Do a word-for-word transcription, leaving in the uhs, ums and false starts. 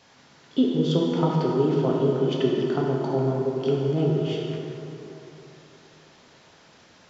It also paved the way for English to become a common working language.